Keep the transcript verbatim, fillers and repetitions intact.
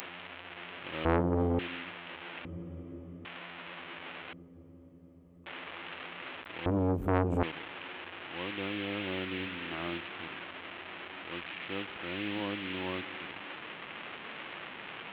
والفجر وليال عشر والشفع والوتر